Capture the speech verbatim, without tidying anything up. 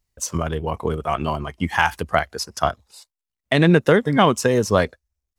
somebody walk away without knowing, like, you have to practice a ton. And then the third thing I would say is, like,